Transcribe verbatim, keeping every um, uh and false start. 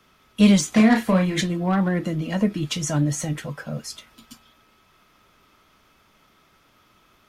It is therefore usually warmer than the other beaches on the Central Coast.